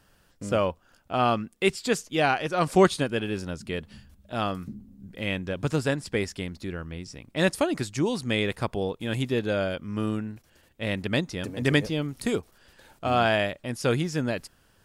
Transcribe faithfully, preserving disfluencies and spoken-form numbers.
Mm. So um, it's just yeah, it's unfortunate that it isn't as good. Um, and uh, but those End Space games, dude, are amazing. And it's funny because Jules made a couple. You know, he did uh, Moon and Dementium, Dementium and Dementium yeah. two. Uh, and so he's in that.